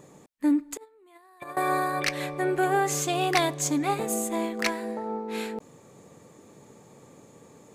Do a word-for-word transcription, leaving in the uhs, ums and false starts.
눈 뜨면 눈부신 아침 햇살과